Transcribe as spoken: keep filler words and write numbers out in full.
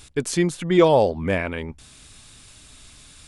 It seems to be all Manning.